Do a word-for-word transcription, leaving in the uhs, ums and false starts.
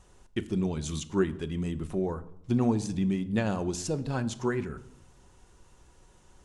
If the noise was great that he made before, the noise that he made now was seven times greater.